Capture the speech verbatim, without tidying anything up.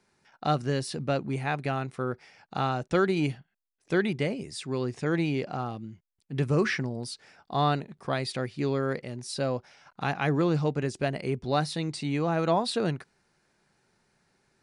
of this, but we have gone for uh, thirty, thirty days, really, thirty um, devotionals on Christ our healer. And so I, I really hope it has been a blessing to you. I would also encourage